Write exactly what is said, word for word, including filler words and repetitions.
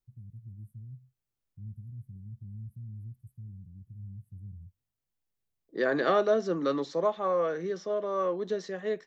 نطلع الرحلة دي سوا ونتعرف على الأماكن، لأن أنا فعلا ما زرتش تايلاند قبل كده ونفسي أزورها. يعني آه لازم، لأنه الصراحة هي صارة وجهة سياحية